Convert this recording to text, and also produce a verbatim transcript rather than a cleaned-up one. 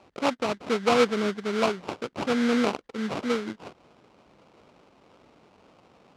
Cobwebs were woven over the lace that trimmed the neck and sleeves.